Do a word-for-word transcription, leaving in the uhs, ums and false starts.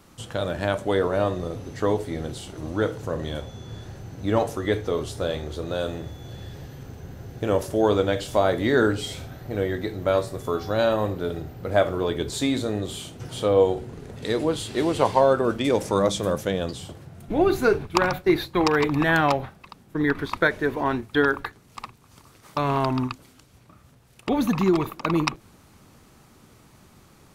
It's kind of halfway around the, the trophy and it's ripped from you. You don't forget those things, and then, you know, for the next five years, you know, you're getting bounced in the first round, and but having really good seasons. So it was it was a hard ordeal for us and our fans. What was the draft day story now, from your perspective, on Dirk? Um, what was the deal with? I mean,